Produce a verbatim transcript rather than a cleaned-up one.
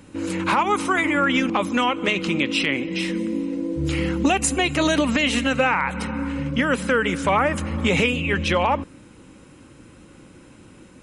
How afraid are you of not making a change? Let's make a little vision of that. You're thirty-five, you hate your job.